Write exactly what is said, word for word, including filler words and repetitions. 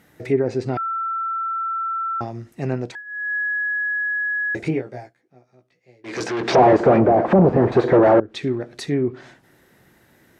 I P address is not, um, and then the I P are back uh, up to A because the reply is going back from the San Francisco router to to